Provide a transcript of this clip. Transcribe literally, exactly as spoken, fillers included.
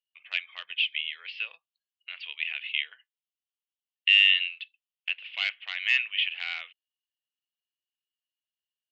the prime carbon should be uracil, and that's what we have here. And at the five prime end, we should have